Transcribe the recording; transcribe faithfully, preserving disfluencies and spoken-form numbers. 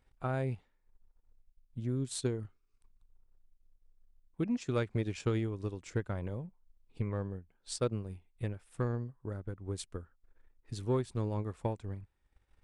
I... You, sir. Wouldn't you like me to show you a little trick I know? He murmured, suddenly, in a firm, rapid whisper, his voice no longer faltering.